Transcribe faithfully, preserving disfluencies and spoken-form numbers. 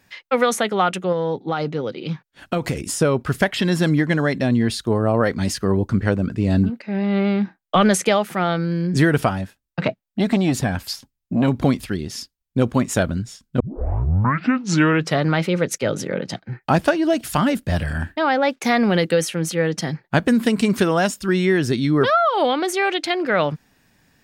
a real psychological liability. Okay, so perfectionism, you're going to write down your score. I'll write my score. We'll compare them at the end. Okay. On a scale from... Zero to five. Okay. You can use halves. No point threes. No point sevens. No. Zero to ten. My favorite scale is zero to ten. I thought you liked five better. No, I like ten when it goes from zero to ten. I've been thinking for the last three years that you were... No, I'm a zero to ten girl.